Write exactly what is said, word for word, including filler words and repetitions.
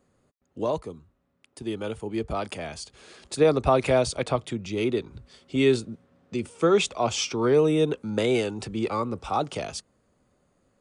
Welcome to the Emetophobia Podcast. Today on the podcast, I talked to Jaden. He is the first Australian man to be on the podcast.